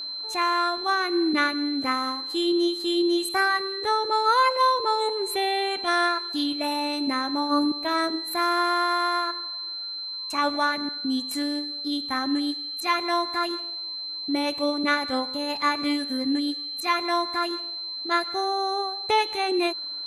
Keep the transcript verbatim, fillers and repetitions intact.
茶碗なんだ日に日に三度もあのもんせば綺麗なもんかんさ。茶碗についたみじゃろかい、めごなどけあるぐみじゃろかい、まこでけね